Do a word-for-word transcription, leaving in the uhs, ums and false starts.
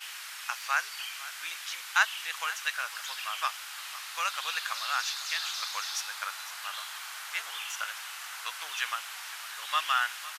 אבל ווין כמעט בלי יכולת לשחק על התקפות מעבר. עם כל הכבוד לקמרה שכן יש לו יכולת לשחק על התקפות מעבר. מי אמור להצטרף? לא תורג'מן, לא ממן,